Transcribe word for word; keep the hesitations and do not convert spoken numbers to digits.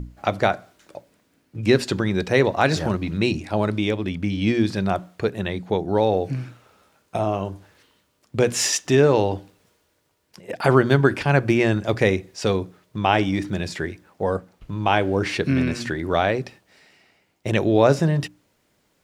I've got gifts to bring to the table. I just yeah. want to be me. I want to be able to be used and not put in a quote role. Mm-hmm. Um, but still, I remember kind of being, okay, so my youth ministry or my worship mm. ministry, right? And it wasn't until